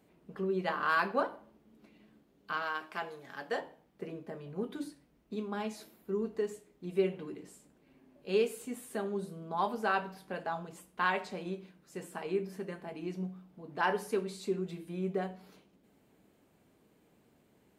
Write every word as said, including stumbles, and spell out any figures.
incluir a água, a caminhada, trinta minutos, e mais frutas e verduras. Esses são os novos hábitos para dar um start aí, você sair do sedentarismo, mudar o seu estilo de vida.